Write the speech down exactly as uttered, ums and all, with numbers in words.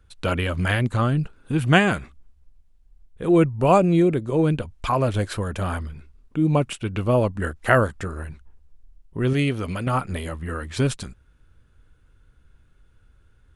Study of mankind is man. It would broaden you to go into politics for a time and do much to develop your character and relieve the monotony of your existence.